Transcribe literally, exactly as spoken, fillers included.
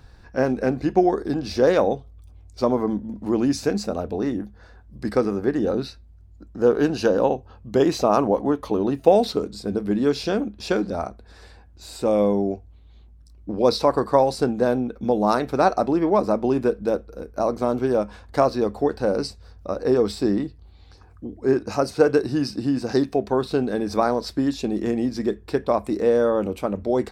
And and people were in jail, some of them released since then, I believe, because of the videos. They're in jail based on what were clearly falsehoods, and the video showed, showed that. So was Tucker Carlson then maligned for that? I believe it was. I believe that, that Alexandria Ocasio-Cortez, uh, A O C, it has said that he's he's a hateful person and his violent speech, and he, he needs to get kicked off the air, and they're trying to boycott